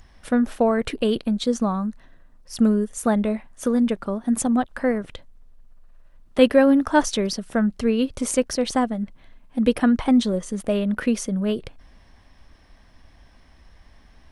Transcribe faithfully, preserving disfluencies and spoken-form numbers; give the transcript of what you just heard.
from four to eight inches long, smooth, slender, cylindrical, and somewhat curved. They grow in clusters of from three to six or seven, and become pendulous as they increase in weight.